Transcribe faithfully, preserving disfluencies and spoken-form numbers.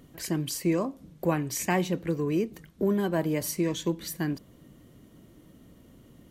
Exempció quan s'haja produït una variació substancial